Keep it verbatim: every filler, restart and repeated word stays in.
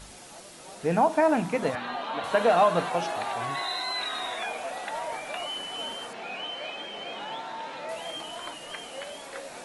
لان هو فعلا كده يعني محتاجه عقده فشخ، فاهم؟